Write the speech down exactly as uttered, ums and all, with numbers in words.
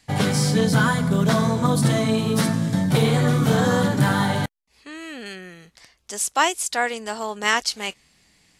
Kisses I could almost taste in the night. Hmm. Despite starting the whole matchmaking